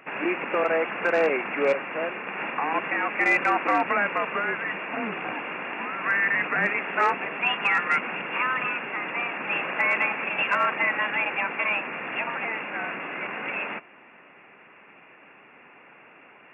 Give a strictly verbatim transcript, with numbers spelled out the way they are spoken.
Victor X-ray, Q S L. Okay, okay, no problem, I'm moving. Ready, ready, stop.